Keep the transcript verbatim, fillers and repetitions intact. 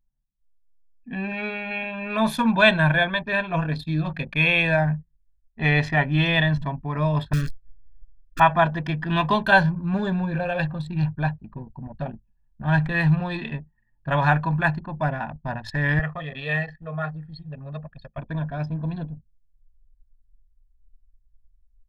Mm, no son buenas, realmente los residuos que quedan, eh, se adhieren, son porosas. Aparte que no concas muy, muy rara vez consigues plástico como tal. No es que es muy... eh, trabajar con plástico para, para hacer joyería es lo más difícil del mundo porque se parten a cada cinco minutos.